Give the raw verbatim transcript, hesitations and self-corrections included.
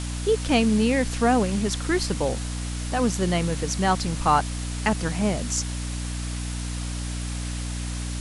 He came near throwing his crucible, that was the name of his melting pot, at their heads.